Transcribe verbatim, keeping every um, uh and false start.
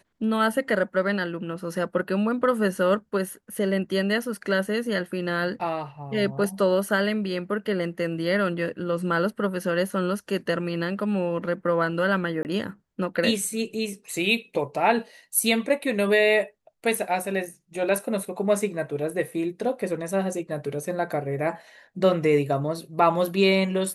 no hace que reprueben alumnos, o sea, porque un buen profesor pues se le entiende a sus clases y al final eh, pues Ajá. todos salen bien porque le entendieron. Yo, los malos profesores son los que terminan como reprobando a la mayoría, ¿no Y crees? sí, y sí, total. Siempre que uno ve, pues ah, se les, yo las conozco como asignaturas de filtro, que son esas asignaturas en la carrera donde, digamos, vamos bien los